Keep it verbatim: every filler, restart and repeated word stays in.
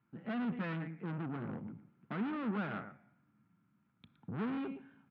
anything in the world. Are you aware? We